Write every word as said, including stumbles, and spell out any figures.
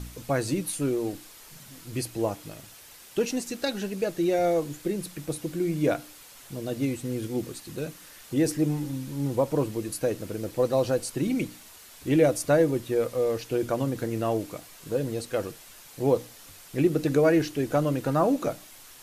позицию бесплатную. В точности так же, ребята, я, в принципе, поступлю и я. Но, надеюсь, не из глупости, да? Если вопрос будет стоять, например, продолжать стримить или отстаивать, что экономика не наука, да, и мне скажут, вот, либо ты говоришь, что экономика наука,